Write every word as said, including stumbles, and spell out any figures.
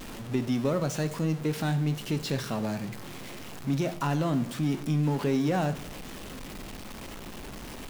به دیوار و سعی کنید بفهمید که چه خبره. میگه الان توی این موقعیت